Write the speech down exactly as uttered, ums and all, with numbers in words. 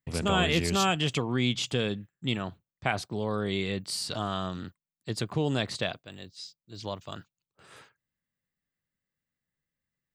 It's not. It's use. not just a reach to you know past glory. It's um, it's a cool next step, and it's it's a lot of fun.